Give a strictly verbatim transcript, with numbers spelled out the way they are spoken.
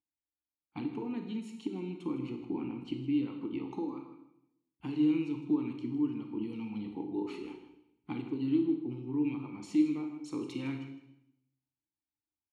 Alipoona jinsi kila mtu alivyokuwa anamkimbia kujiokoa, alianza kuwa na kiburi na kujiona mwenye kuogofya. Alipojaribu kunguruma kama simba, sauti yake